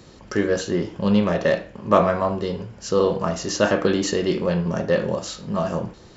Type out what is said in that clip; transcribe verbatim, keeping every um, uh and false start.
previously only my dad but my mum didn't so my sister happily said it when my dad was not at home